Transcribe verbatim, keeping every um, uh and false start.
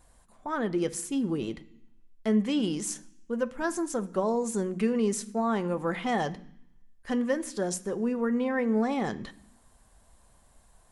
quantity of seaweed, and these, with the presence of gulls and goonies flying overhead, convinced us that we were nearing land.